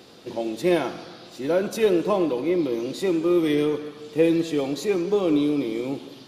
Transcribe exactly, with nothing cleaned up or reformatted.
奉请是咱正统录音棚圣母庙天上圣母娘娘